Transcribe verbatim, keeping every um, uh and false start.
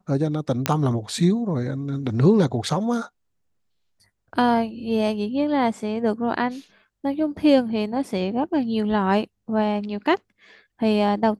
để cho nó tĩnh tâm là một xíu rồi anh định hướng lại cuộc sống á. À, dạ dĩ nhiên là sẽ được rồi anh. Nói chung thiền thì nó sẽ rất là nhiều loại và nhiều cách. Thì à, đầu